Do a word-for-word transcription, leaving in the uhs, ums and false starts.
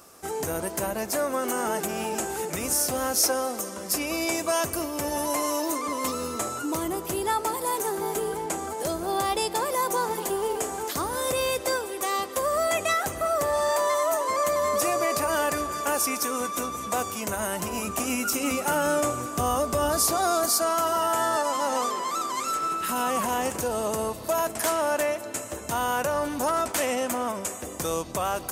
दरकार जमा नाही निश्वास जीवाकू मन थिला मला नाही तो आडे गला बही थारे तू डाकू डाकू जेबे ठारू आसीचु तू बाकी नाही किछि आउ अबसोस हाय हाय तो पाखरे आरंभ प्रेम तो पाख